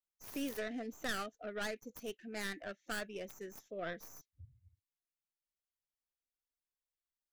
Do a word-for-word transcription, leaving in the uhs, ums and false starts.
Caesar himself arrived to take command of Fabius's force.